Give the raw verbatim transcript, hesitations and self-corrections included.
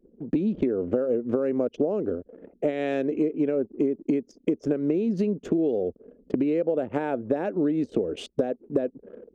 be here very, very much longer. And it, you know, it, it's it's an amazing tool to be able to have that resource, that that